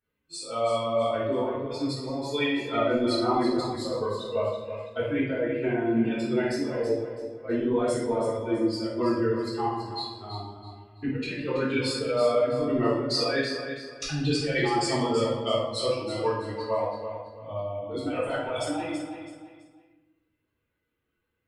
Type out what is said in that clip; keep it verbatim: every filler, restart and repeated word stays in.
Uh, I do like business mostly uh, in the surrounding county suburbs, but I think I can get to the next level by utilizing a lot of the things I've learned here at this conference. Um, in particular, just uh, including my website and just getting on some of the uh, social networking as well. Uh, as a matter of fact, last night